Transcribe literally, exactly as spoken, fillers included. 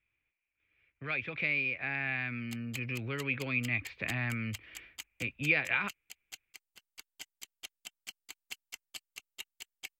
Right, okay, um, where are we going next? Um, yeah, uh,